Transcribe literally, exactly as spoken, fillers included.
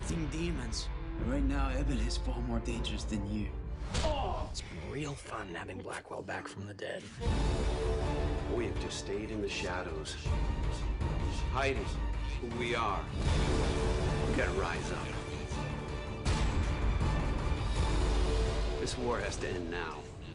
I think demons. Right now, Evel is far more dangerous than you. Oh! It's been real fun having Blackwell back from the dead. We have just stayed in the shadows, hiding who we are. We gotta rise up. This war has to end now.